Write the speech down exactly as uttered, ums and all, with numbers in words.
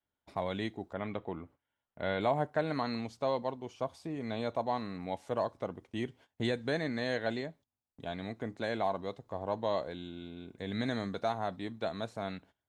حواليك والكلام ده كله. آه، لو هتكلم عن المستوى برضو الشخصي، ان هي طبعا موفرة اكتر بكتير. هي تبان ان هي غالية، يعني ممكن تلاقي العربيات الكهرباء ال- المينيمم بتاعها بيبدأ مثلا